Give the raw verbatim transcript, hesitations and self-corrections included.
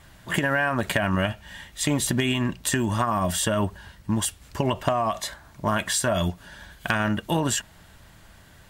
Looking around the camera, it seems to be in two halves, so you must pull apart like so, and all this